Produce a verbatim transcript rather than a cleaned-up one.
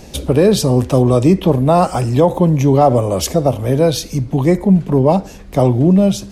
Després el teuladí tornà al lloc on jugaven les caderneres i pogué comprovar que algunes